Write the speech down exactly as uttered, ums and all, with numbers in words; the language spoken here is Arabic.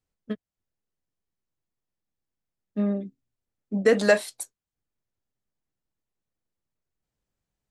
ديد ليفت.